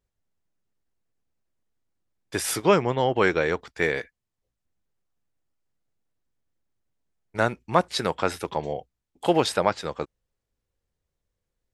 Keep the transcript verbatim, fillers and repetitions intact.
で、すごい物覚えが良くて、なん、マッチの数とかも、こぼしたマッチの数